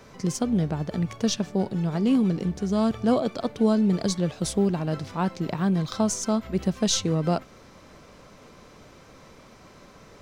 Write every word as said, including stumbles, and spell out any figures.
لصدمة بعد أن اكتشفوا أنه عليهم الانتظار لوقت أطول من أجل الحصول على دفعات الإعانة الخاصة بتفشي وباء